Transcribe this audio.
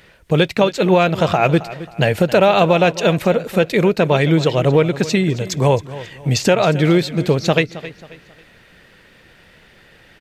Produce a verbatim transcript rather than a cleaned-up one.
ፖለቲካዊ ጽልዋ ንኸዓብት ናይ ፈጠራ ኣባላት ጨንፈር ፈጢሩ ተባሂሉ ዝቐረበሉ ክሲ ይነጽጎ ሚስተር አንድሩስ ብተወሳኺ